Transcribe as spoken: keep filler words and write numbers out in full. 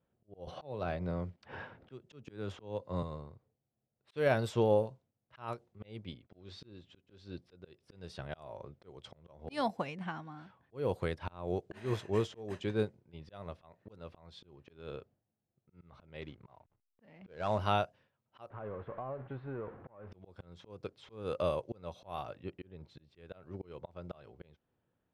我后来呢，就就觉得说，嗯，虽然说他 maybe 不是就就是真的真的想要对我冲撞，你有回他吗？我有回他，我我就我就说，我觉得你这样的方问的方式，我觉得嗯很没礼貌。对，对，然后他他他有说啊，就是不好意思，我可能说的说的呃问的话有有点直接，但如果有冒犯到你，我跟你说。